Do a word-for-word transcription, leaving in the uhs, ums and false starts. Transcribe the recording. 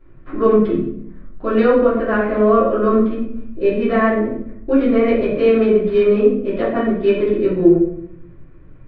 lomti ko Léopold Sédar Senghor o lomti e hitande ujunere e temedde jeenayi e capanɗe jeetati e goho